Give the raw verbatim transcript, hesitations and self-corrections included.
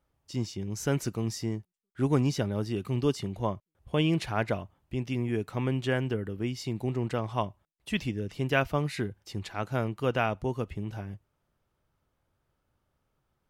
进行三次更新。如果你想了解更多情况，欢迎查找并订阅 Common Gender 的微信公众账号，具体的添加方式请查看各大播客平台。